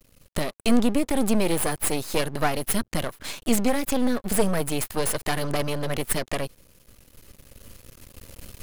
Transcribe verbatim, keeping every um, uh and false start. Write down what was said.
Ингибитор димеризации хер два рецепторов избирательно взаимодействуя со вторым доменным рецептора